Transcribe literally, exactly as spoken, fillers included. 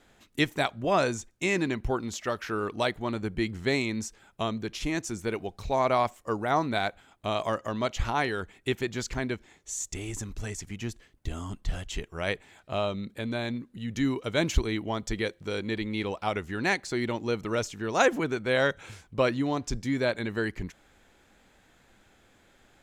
If that was in an important structure like one of the big veins, um, the chances that it will clot off around that uh, are, are much higher if it just kind of stays in place, if you just don't touch it, right? Um, and then you do eventually want to get the knitting needle out of your neck so you don't live the rest of your life with it there, but you want to do that in a very controlled